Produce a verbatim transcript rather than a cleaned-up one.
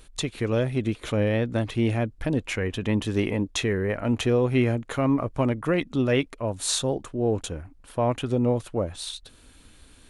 particular, he declared that he had penetrated into the interior until he had come upon a great lake of salt water, far to the northwest.